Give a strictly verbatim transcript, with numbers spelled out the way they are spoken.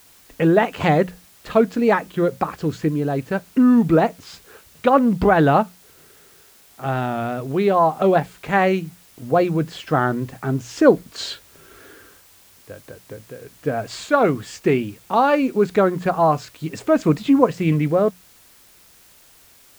Elekhead, totally accurate battle simulator. Ooblets, Gunbrella. Uh, we are O F K, Wayward Strand, and Silts. Da, da, da, da, da. So, Steve, I was going to ask you. First of all, did you watch the Indie World?